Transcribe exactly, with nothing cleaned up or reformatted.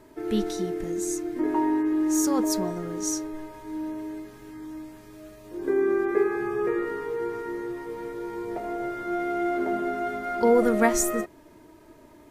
beekeepers, sword swallowers, all the rest of the